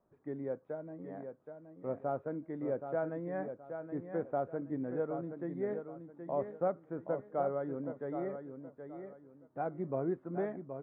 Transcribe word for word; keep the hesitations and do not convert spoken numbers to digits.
के लिए अच्छा नहीं है, अच्छा नहीं, प्रशासन के लिए अच्छा नहीं है। इस पे शासन की नजर होनी चाहिए और सख्त से सख्त कार्रवाई होनी चाहिए ताकि भविष्य में